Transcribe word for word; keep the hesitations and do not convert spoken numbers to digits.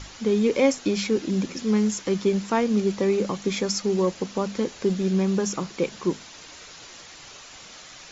The U S issued indictments against five military officials who were purported to be members of that group.